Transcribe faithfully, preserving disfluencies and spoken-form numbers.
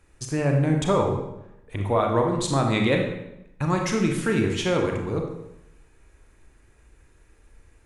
Is there no toll? Inquired Robin, smiling again. Am I truly free of Sherwood, Will?